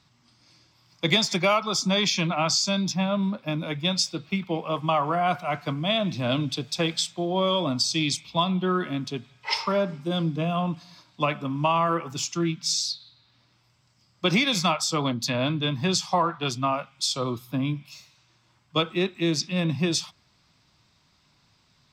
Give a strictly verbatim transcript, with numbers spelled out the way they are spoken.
Against a godless nation I send him, and against the people of my wrath I command him to take spoil and seize plunder and to tread them down like the mire of the streets. But he does not so intend, and his heart does not so think, but it is in his